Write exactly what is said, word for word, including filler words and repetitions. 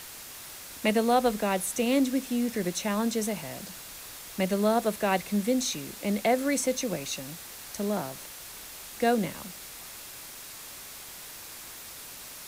May the love of God stand with you through the challenges ahead. May the love of God convince you in every situation to love. Go now.